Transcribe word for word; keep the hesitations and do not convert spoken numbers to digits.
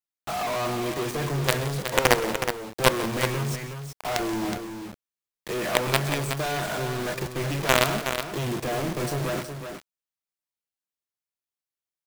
a mi fiesta de cumpleaños o por lo menos al, eh, a una fiesta en la que fui invitada, invitada, entonces bueno,